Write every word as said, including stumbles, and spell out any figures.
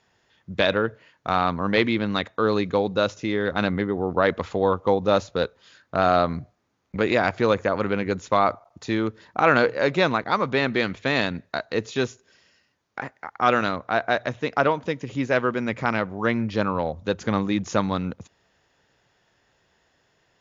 better, um, or maybe even like early Gold Dust here. I know maybe we're right before Gold Dust, but um, but yeah, I feel like that would have been a good spot too. I don't know. Again, like I'm a Bam Bam fan. It's just I, I don't know. I, I think I don't think that he's ever been the kind of ring general that's going to lead someone